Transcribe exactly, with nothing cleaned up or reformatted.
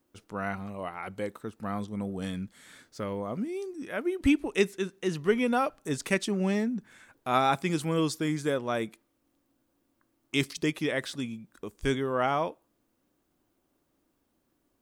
Chris Brown, or I bet Chris Brown's going to win. So, I mean, I mean, people, it's, it's, it's bringing up, it's catching wind. Uh, I think it's one of those things that, like, if they could actually figure out